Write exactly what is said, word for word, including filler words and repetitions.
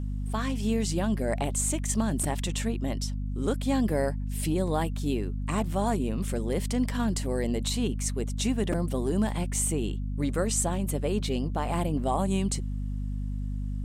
Five years younger at six months after treatment. Look younger, feel like you. Add volume for lift and contour in the cheeks with Juvederm Voluma X C. Reverse signs of aging by adding volume to